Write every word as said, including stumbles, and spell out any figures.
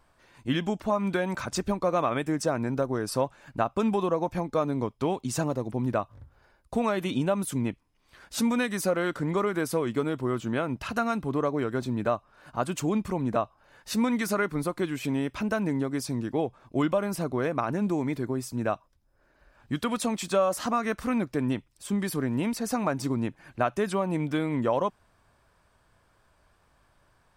일부 포함된 가치평가가 마음에 들지 않는다고 해서 나쁜 보도라고 평가하는 것도 이상하다고 봅니다. 콩아이디 이남숙님, 신문의 기사를 근거를 대서 의견을 보여주면 타당한 보도라고 여겨집니다. 아주 좋은 프로입니다. 신문 기사를 분석해 주시니 판단 능력이 생기고 올바른 사고에 많은 도움이 되고 있습니다. 유튜브 청취자 사막의 푸른 늑대님, 순비소리님, 세상만지고님, 라떼조아님 등 여러